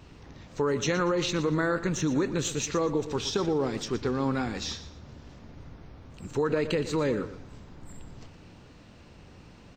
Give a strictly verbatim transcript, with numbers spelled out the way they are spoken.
For a generation of Americans who witnessed the struggle for civil rights with their own eyes. And four decades later,